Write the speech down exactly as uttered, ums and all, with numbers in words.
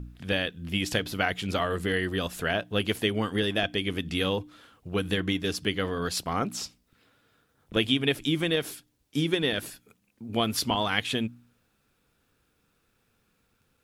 that these types of actions are a very real threat? Like, if they weren't really that big of a deal, would there be this big of a response? Like, even if even if even if one small action